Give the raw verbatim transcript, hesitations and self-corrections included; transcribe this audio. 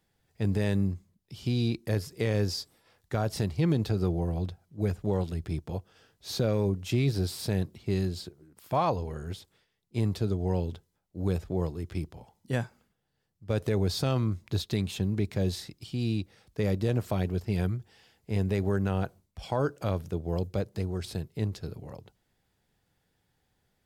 And then he, as as God sent him into the world with worldly people, so Jesus sent his followers into the world with worldly people. Yeah. But there was some distinction because he, they identified with him, and they were not part of the world, but they were sent into the world.